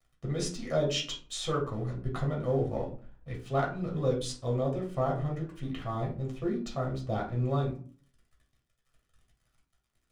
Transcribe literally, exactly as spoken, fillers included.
The misty-edged circle had become an oval, a flattened ellipse another five hundred feet high and three times that in length.